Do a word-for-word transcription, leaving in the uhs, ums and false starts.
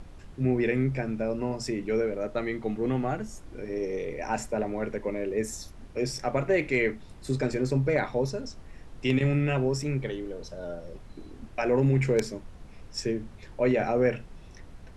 Me hubiera encantado, no, sí, yo de verdad también con Bruno Mars, eh, hasta la muerte con él. Es, es, aparte de que sus canciones son pegajosas, tiene una voz increíble, o sea, valoro mucho eso. Sí. Oye, a ver,